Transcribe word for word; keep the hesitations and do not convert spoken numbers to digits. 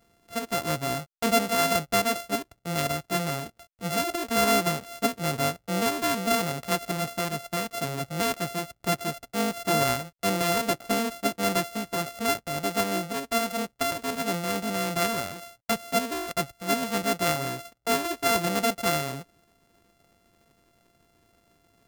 Comfort review. Even if I had better sleep later tonight, executive private sleep member never again customer satisfaction with mattresses purchased in-store. And now the Queen Sleep Member T-Force Smart Bed is only one thousand five hundred ninety-nine dollars. A saving of three hundred dollars. Only for a limited time.